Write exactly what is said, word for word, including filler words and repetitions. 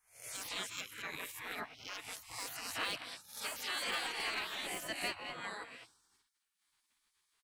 It's a bit more